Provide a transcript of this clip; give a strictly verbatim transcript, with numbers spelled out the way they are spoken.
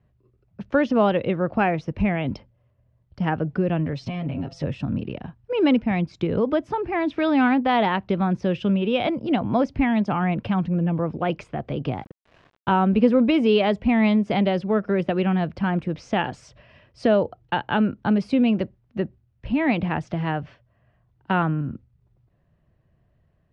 first of all, it, it requires the parent to have a good understanding of social media. I mean, many parents do, but some parents really aren't that active on social media. And, you know, most parents aren't counting the number of likes that they get um, because we're busy as parents and as workers that we don't have time to obsess. So uh, I'm I'm assuming the the parent has to have um,